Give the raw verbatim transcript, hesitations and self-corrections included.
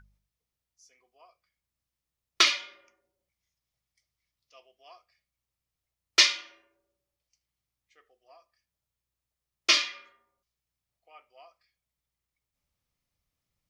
Single block. Double block. Triple block. Quad block.